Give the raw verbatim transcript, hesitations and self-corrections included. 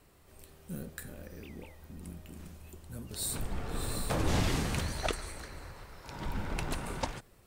Okay, what can we do? Number six.